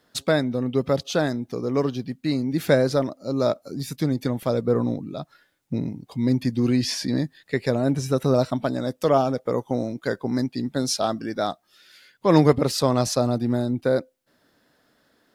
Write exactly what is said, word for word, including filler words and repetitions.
spendono il due per cento del loro G D P in difesa, la, gli Stati Uniti non farebbero nulla. Mm, commenti durissimi, che chiaramente si tratta della campagna elettorale, però comunque commenti impensabili da qualunque persona sana di mente.